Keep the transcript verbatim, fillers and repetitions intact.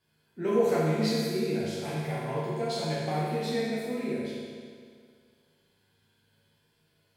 λόγω χαμηλής ευφυΐας, ανικανότητας, ανεπάρκειας ή αδιαφορίας.